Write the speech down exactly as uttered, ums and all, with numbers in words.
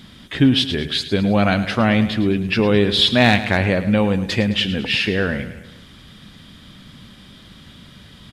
acoustics, then when I'm trying to enjoy a snack, I have no intention of sharing.